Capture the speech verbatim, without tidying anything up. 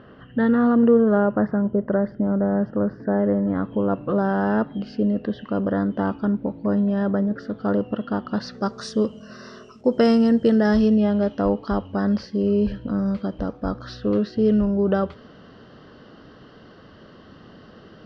Dan alhamdulillah pasang fitrasnya udah selesai. Dan ini aku lap-lap. Di sini tuh suka berantakan pokoknya, banyak sekali perkakas paksu. Aku pengen pindahin ya, nggak tahu kapan sih. Eh, kata paksu sih nunggu dapur